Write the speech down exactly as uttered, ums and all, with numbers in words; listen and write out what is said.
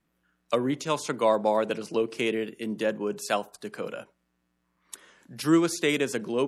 a retail cigar bar that is located in Deadwood, South Dakota. Drew Estate is a